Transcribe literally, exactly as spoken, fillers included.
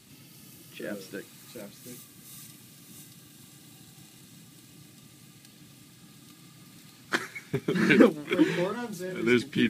Chapstick. Chapstick. There's Pete.